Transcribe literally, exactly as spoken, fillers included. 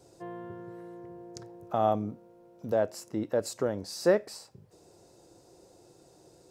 Um, that's the that's string six.